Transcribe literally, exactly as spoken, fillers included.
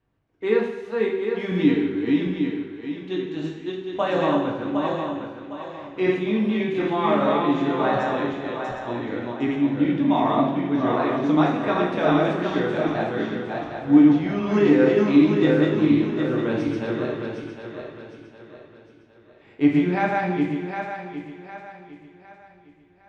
If, if you knew, you knew, just, just play along with it, play along with it. If you knew tomorrow is your last day, if you knew tomorrow was your last day, somebody could come and tell you for sure, would you live any differently for the rest of your life? If you have, if you have, if you have, if you have,